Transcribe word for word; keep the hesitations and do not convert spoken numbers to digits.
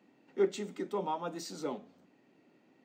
eu tive que tomar uma decisão.